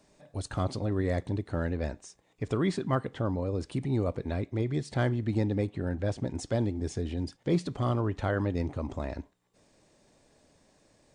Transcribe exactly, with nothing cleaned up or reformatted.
was constantly reacting to current events. If the recent market turmoil is keeping you up at night, maybe it's time you begin to make your investment and spending decisions based upon a retirement income plan.